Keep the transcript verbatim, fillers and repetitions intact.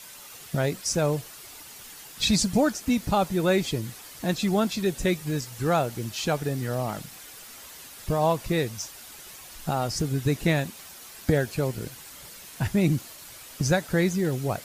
right? So she supports depopulation, and she wants you to take this drug and shove it in your arm for all kids uh, so that they can't bear children. I mean, is that crazy or what?